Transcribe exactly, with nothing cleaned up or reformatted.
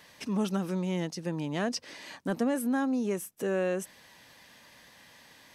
Można wymieniać i wymieniać. Natomiast z nami jest